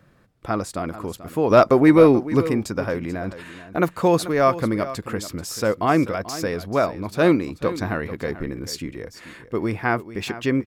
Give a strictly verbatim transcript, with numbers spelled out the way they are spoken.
Palestine, of course, before that, but we will look into the Holy Land. And of course, we are coming up to Christmas, so I'm glad to say as well, not only Doctor Harry Hagopian in the studio, but we have Bishop Jim